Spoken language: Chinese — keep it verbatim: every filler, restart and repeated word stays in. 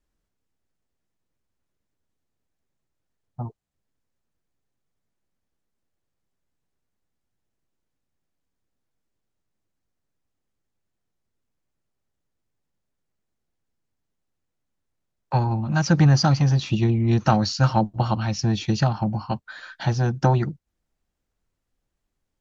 好，哦，那这边的上限是取决于导师好不好，还是学校好不好，还是都有？